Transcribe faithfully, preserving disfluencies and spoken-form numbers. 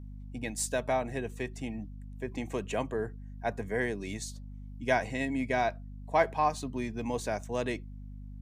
He can step out and hit a fifteen, fifteen-foot jumper at the very least. You got him. You got quite possibly the most athletic